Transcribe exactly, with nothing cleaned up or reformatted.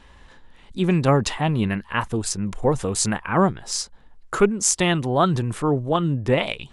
Even D'Artagnan and Athos and Porthos and Aramis couldn't stand London for one day.